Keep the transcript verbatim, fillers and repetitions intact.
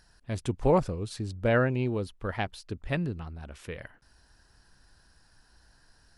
As to Porthos, his barony was perhaps dependent on that affair.